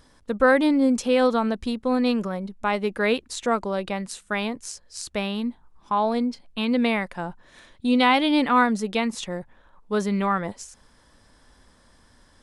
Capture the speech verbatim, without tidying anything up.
The burden entailed on the people in England by the great struggle against France, Spain, Holland, and America, united in arms against her, was enormous.